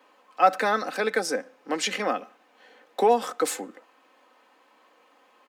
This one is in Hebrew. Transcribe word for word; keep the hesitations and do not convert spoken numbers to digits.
עד כאן החלק הזה. ממשיכים הלאה. כוח כפול.